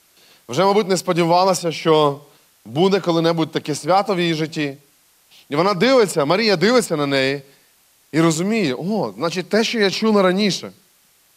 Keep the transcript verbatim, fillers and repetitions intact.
Вже, мабуть, не сподівалася, що буде коли-небудь таке свято в її житті. І вона дивиться, Марія дивиться на неї і розуміє, о, значить те, що я чула раніше,